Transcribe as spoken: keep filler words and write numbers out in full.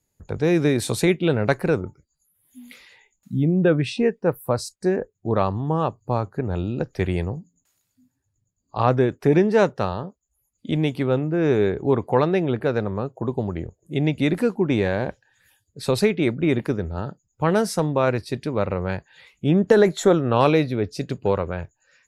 இது சொசைட்டியில் நடக்கிறது. இந்த விஷயத்தை ஃபஸ்ட்டு ஒரு அம்மா அப்பாவுக்கு நல்லா தெரியணும். அது தெரிஞ்சால் தான் இன்றைக்கி வந்து ஒரு குழந்தைங்களுக்கு அதை நம்ம கொடுக்க முடியும். இன்றைக்கி இருக்கக்கூடிய சொசைட்டி எப்படி இருக்குதுன்னா, பணம் சம்பாரிச்சிட்டு வர்றவன், இன்டலெக்சுவல் நாலேஜ் வச்சுட்டு போகிறவன்,